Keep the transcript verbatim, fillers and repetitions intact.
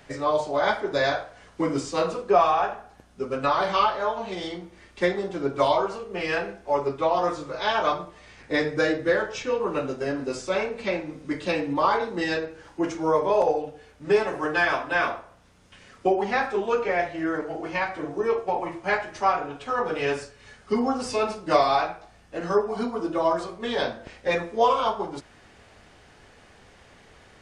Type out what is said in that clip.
And also after that, when the sons of God, the B'nai Ha-Elohim, came into the daughters of men, or the daughters of Adam, and they bare children unto them, the same came, became mighty men, which were of old, men of renown. Now, what we have to look at here, and what we have to real, what we have to try to determine is, who were the sons of God, and who were the daughters of men, and why would the